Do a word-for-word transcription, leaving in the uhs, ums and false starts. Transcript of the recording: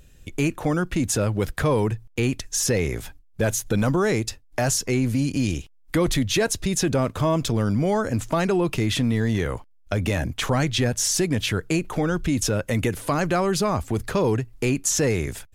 Eight Corner Pizza with code eight save. That's the number eight, S A V E. Go to jets pizza dot com to learn more and find a location near you. Again, try Jet's signature Eight Corner Pizza and get five dollars off with code eight save.